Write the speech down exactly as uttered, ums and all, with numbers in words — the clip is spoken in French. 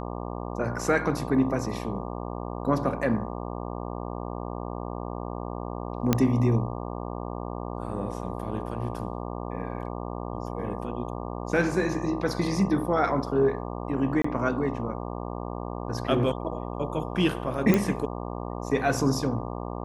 Ça, ça, quand tu connais pas, c'est chaud. Commence par M. Montevideo. Ah non, ça me parlait pas du tout. Euh, ça me parlait pas du tout. Ça, c'est, c'est, parce que j'hésite deux fois entre Uruguay et Paraguay, tu vois. Parce que... Ah bah, encore pire. Paraguay, c'est quoi? C'est Ascension.